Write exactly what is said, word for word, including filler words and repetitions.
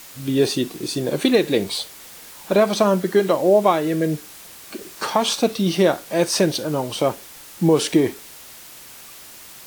via sit, sine affiliate links. Og derfor så har han begyndt at overveje, jamen, koster de her AdSense annoncer måske